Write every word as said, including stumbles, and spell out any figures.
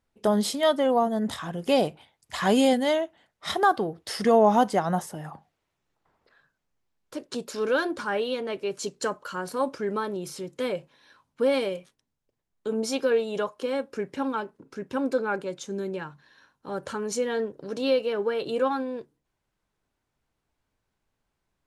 있던 시녀들과는 다르게 다이앤을 하나도 두려워하지 않았어요. 특히 둘은 다이앤에게 직접 가서 불만이 있을 때 왜 음식을 이렇게 불평하, 불평등하게 주느냐? 어, 당신은 우리에게 왜 이런